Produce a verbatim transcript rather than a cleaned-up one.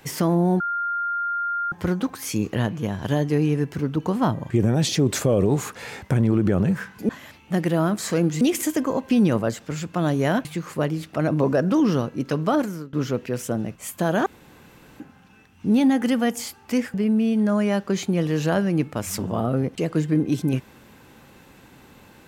Są produkcji radia. Radio je wyprodukowało. jedenaście utworów pani ulubionych? Nagrałam w swoim życiu. Nie chcę tego opiniować. Proszę pana, ja chcę chwalić Pana Boga dużo i to bardzo dużo piosenek. Staram nie nagrywać tych, by mi no jakoś nie leżały, nie pasowały. Jakoś bym ich nie